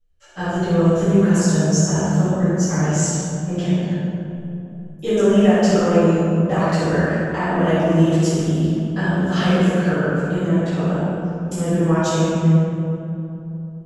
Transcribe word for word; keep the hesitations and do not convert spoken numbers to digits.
of the new, the new customs that folk roots artist encounter. In the lead up to going back to work at what I believe to be um, the height of the curve in Manitoba, I've been watching